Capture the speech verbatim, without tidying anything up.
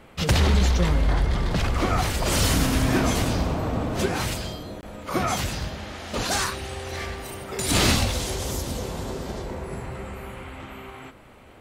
has been destroyed.